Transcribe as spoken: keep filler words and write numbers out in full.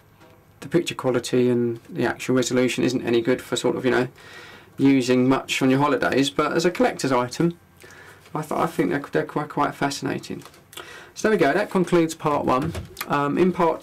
the picture quality and the actual resolution isn't any good for sort of, you know, using much on your holidays, but as a collector's item, I, th I think they're, they're quite, quite fascinating. So there we go, that concludes part one. Um, in part